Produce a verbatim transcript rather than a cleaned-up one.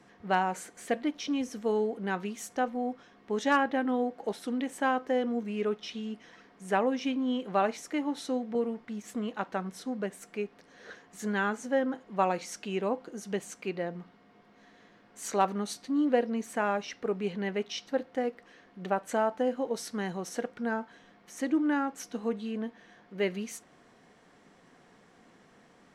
vás srdečně zvou na výstavu pořádanou k osmdesátému výročí založení Valašského souboru písní a tanců Beskyd s názvem Valašský rok s Beskydem. Slavnostní vernisáž proběhne ve čtvrtek dvacátého osmého srpna v sedmnáct hodin ve výstavě